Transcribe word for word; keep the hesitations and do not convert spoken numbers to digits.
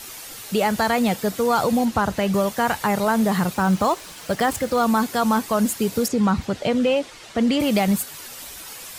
Di antaranya Ketua Umum Partai Golkar Airlangga Hartanto, bekas Ketua Mahkamah Konstitusi Mahfud M D, pendiri dan